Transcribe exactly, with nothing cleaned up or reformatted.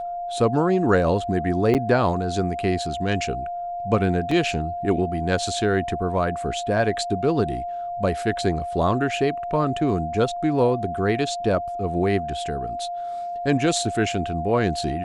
Submarine rails may be laid down as in the cases mentioned, but in addition, it will be necessary to provide for static stability by fixing a flounder-shaped pontoon just below the greatest depth of wave disturbance, and just sufficient in buoyancy